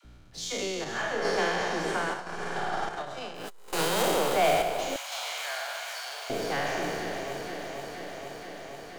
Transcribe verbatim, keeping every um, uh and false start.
是拿着枪去他小俊在下去。